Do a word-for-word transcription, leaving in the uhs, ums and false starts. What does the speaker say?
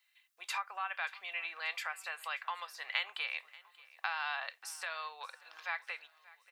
we talk a lot about community land trust as like almost an end game. Uh, so the fact that